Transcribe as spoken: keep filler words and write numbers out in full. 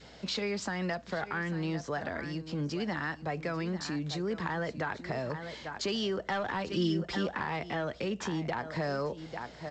Make sure you're signed up for our newsletter. You can do that by going to julie pilot dot co, J U L I E P I L A T dot co.